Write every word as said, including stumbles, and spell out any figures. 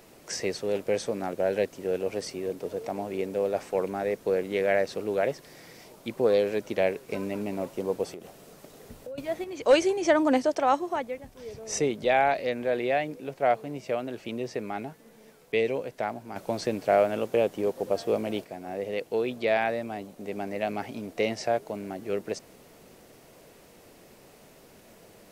Acceso del personal para el retiro de los residuos, entonces estamos viendo la forma de poder llegar a esos lugares y poder retirar en el menor tiempo posible. ¿Hoy, ya se, inici- ¿Hoy se iniciaron con estos trabajos o ayer ya estuvieron? Sí, ya en realidad los trabajos iniciaron el fin de semana, pero estábamos más concentrados en el operativo Copa Sudamericana. Desde hoy ya de, ma- de manera más intensa, con mayor presencia.